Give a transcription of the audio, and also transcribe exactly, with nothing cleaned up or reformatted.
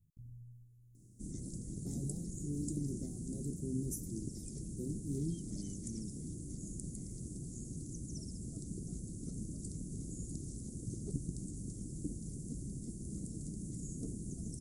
reading about medical mysteries, don't you?